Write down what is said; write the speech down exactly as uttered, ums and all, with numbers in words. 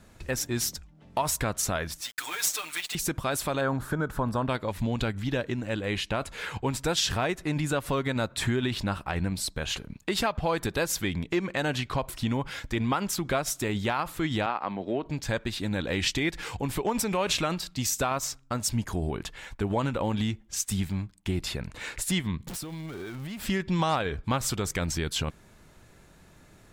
Es ist Oscar-Zeit. Die größte und wichtigste Preisverleihung findet von Sonntag auf Montag wieder in L A statt und das schreit in dieser Folge natürlich nach einem Special. Ich habe heute deswegen im Energy Kopfkino den Mann zu Gast, der Jahr für Jahr am roten Teppich in L A steht und für uns in Deutschland die Stars ans Mikro holt. The one and only Steven Gätjen. Steven, zum wievielten Mal machst du das Ganze jetzt schon?